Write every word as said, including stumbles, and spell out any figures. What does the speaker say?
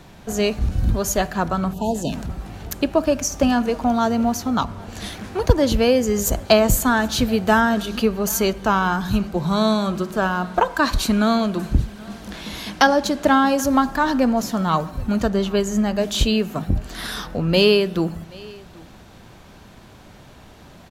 fazer, você acaba não fazendo. E por que isso tem a ver com o lado emocional? Muitas das vezes, essa atividade que você está empurrando, está procrastinando, ela te traz uma carga emocional, muitas das vezes negativa. O medo,